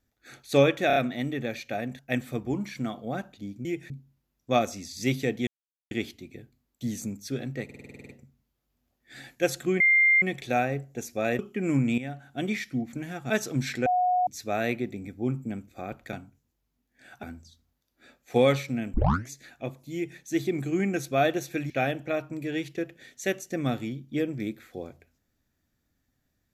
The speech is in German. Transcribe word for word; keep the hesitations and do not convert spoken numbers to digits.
Sollte am Ende der Stein ein verwunschener Ort liegen, war sie sicher die richtige, diesen zu entdecken. Das grüne Kleid des Waldes rückte nun näher an die Stufen heran, als umschlossen die Zweige den gewundenen Pfadgang. Ans forschenden Blicks auf die sich im Grün des Waldes verliebten Steinplatten gerichtet, setzte Marie ihren Weg fort.